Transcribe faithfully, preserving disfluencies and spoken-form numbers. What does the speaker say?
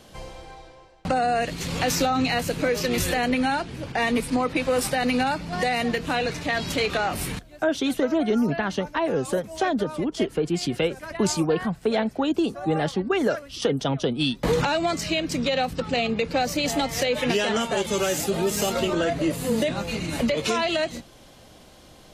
But as long as a person is standing up, and if more people are standing up, then the pilot can't take off. 二十一岁瑞典女大生埃尔森站着阻止飞机起飞，不惜违抗飞安规定，原来是为了伸张正义。I want him to get off the plane because he's not safe in a. We are not authorized to do something like this. The, the pilot.